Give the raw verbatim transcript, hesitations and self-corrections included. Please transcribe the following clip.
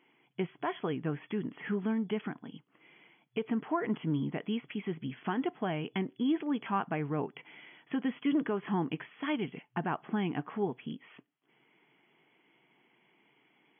especially those students who learn differently. It's important to me that these pieces be fun to play and easily taught by rote, so the student goes home excited about playing a cool piece.